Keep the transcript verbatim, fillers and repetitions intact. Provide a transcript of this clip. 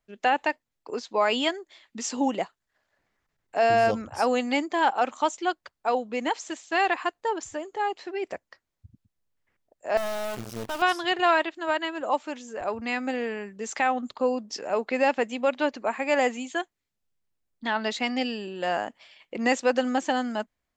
بتاعتك اسبوعيا بسهولة. أم، بالظبط. او ان انت ارخص لك او بنفس السعر حتى بس انت قاعد في بيتك. أم، طبعا بالظبط. غير لو عرفنا بقى نعمل اوفرز او نعمل ديسكاونت كود او كده، فدي برضو هتبقى حاجة لذيذة علشان ال... الناس بدل مثلا ما